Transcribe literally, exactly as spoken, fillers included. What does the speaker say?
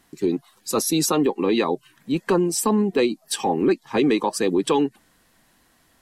權實施生育旅遊，以更深地藏匿喺美國社會中。